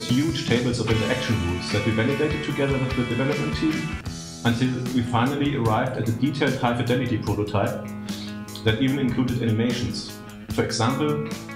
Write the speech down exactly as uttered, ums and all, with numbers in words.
huge tables of interaction rules that we validated together with the development team until we finally arrived at a detailed high-fidelity prototype that even included animations. For example,